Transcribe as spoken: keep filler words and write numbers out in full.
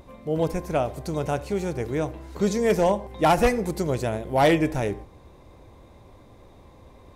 모모 테트라 붙은 건 다 키우셔도 되고요. 그 중에서 야생 붙은 거 있잖아요. 와일드 타입.